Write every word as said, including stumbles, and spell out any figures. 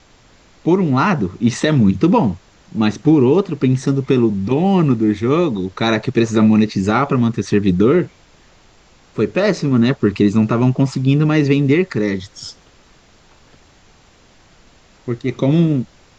Por um lado, isso é muito bom. Mas por outro, pensando pelo dono do jogo, o cara que precisa monetizar para manter servidor, foi péssimo, né? Porque eles não estavam conseguindo mais vender créditos. Porque como